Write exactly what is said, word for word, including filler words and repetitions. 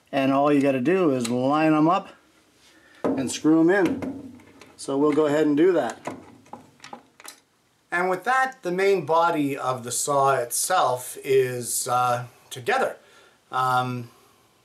And all you got to do is line them up and screw them in. So we'll go ahead and do that. And with that, the main body of the saw itself is uh, together. Um,